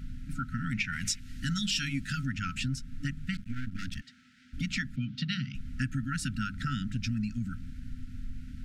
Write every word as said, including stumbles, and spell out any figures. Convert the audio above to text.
for car insurance, and they'll show you coverage options that fit your budget. Get your quote today at Progressive dot com to join the over